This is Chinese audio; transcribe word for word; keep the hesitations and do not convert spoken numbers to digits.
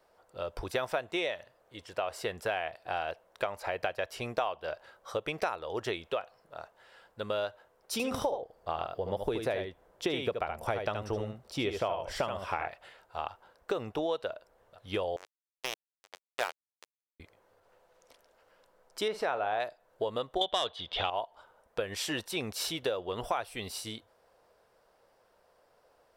呃浦江饭店，一直到现在呃刚才大家听到的河滨大楼这一段啊。那么今后啊，我们会在这个板块当中介绍上海啊更多的有。接下来我们播报几条本市近期的文化讯息。